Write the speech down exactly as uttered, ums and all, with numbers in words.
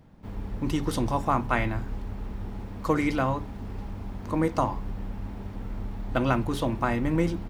บางทีกูส่งข้อความไปนะเขารีดแล้วก็ไม่ตอบหลังๆกูส่งไปแม่งไม่